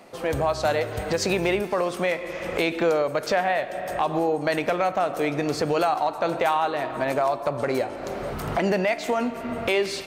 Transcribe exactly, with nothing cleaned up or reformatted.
उसमें बहुत सारे, जैसे कि मेरे भी पड़ोस में एक बच्चा है, अब वो मैं निकल रहा था तो एक दिन मुझसे बोला औतल क्या हाल है, मैंने कहा औतब बढ़िया। And the next one is